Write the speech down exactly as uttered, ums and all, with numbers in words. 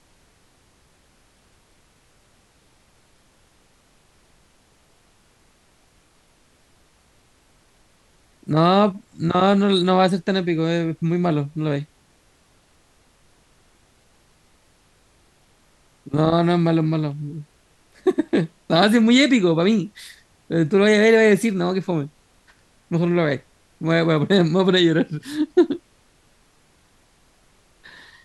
No, no, no, no va a ser tan épico, es muy malo, no lo veis. No, no es malo, es malo. No, sí es muy épico para mí. Eh, Tú lo vas a ver y vas a decir, no, que fome. Mejor no lo veis. Me voy a, voy a poner, me voy a poner a llorar.